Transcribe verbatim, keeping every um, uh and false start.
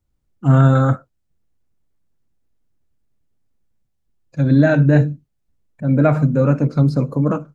آه. طب اللاعب ده كان بيلعب في الدوريات الخمسة الكبرى.